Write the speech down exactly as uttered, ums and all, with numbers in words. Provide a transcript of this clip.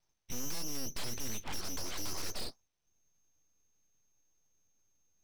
인간이 달기 위치에 간다고 생각을 해도